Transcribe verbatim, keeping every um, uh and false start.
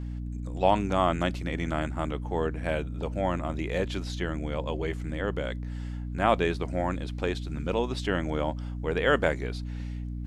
long gone nineteen eighty-nine Honda Accord had the horn on the edge of the steering wheel away from the airbag. Nowadays the horn is placed in the middle of the steering wheel where the airbag is.